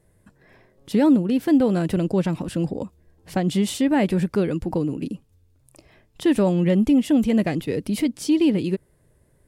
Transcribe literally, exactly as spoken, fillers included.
只要努力奋斗呢，就能过上好生活，反之失败就是个人不够努力。这种人定胜天的感觉的确激励了一个